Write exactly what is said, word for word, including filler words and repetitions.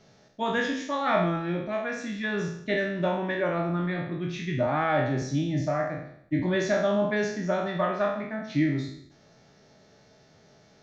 Pô, deixa eu te falar, mano. Eu tava esses dias querendo dar uma melhorada na minha produtividade, assim, saca? E comecei a dar uma pesquisada em vários aplicativos.